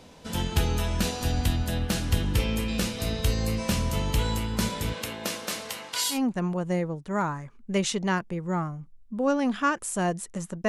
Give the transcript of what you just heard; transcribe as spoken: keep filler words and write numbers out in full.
Hang them where they will dry. They should not be wrung. Boiling hot suds is the best.